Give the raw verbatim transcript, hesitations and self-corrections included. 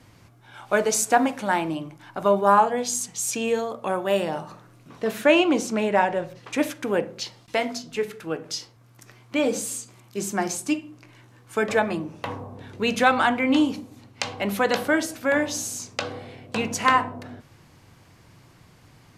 or the stomach lining of a walrus, seal, or whale. The frame is made out of driftwood, bent driftwood. This is my stick for drumming. We drum underneath, and for the first verse, you tap